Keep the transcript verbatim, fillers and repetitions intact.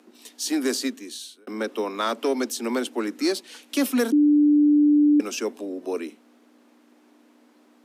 σύνδεσή της με το ΝΑΤΟ, με τις Ηνωμένες Πολιτείες και φλερτάρει όπου μπορεί.